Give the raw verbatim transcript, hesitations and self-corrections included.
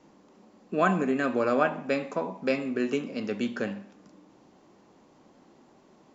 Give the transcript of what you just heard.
One Marina Boulevard Bangkok Bank Building and The Beacon